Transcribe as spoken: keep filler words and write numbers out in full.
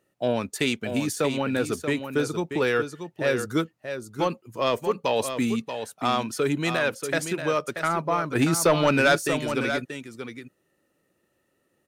on tape, and on he's someone that's he's a big physical, a big player, physical player, has good has good fun, uh, football, uh, speed. football speed. Um, so he may not have um, so tested well at the combine, but he's someone that I think is going to get.